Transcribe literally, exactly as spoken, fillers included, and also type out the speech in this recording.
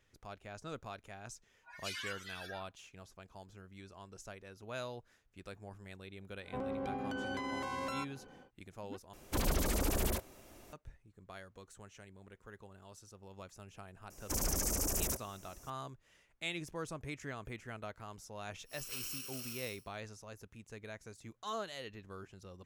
podcast and other podcasts like Jared and Al Watch. You know, so find columns and reviews on the site as well. If you'd like more from Anladium, go to anladium dot com to columns and reviews. You can follow us on up. You can buy our books, One Shiny Moment, A Critical Analysis of Love, Life, Sunshine, Hot Tub, Amazon dot com. And you can support us on Patreon, patreon dot com slash S A C O V A. Buy us a slice of pizza, get access to unedited versions of the